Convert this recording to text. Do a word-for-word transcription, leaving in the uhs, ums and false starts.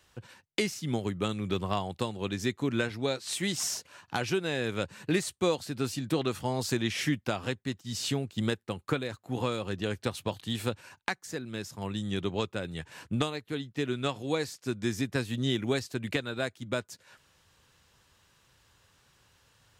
Et Simon Rubin nous donnera à entendre les échos de la joie suisse à Genève. Les sports, c'est aussi le Tour de France et les chutes à répétition qui mettent en colère coureurs et directeurs sportifs. Axel May sera en ligne de Bretagne. Dans l'actualité, le nord-ouest des États-Unis et l'ouest du Canada qui battent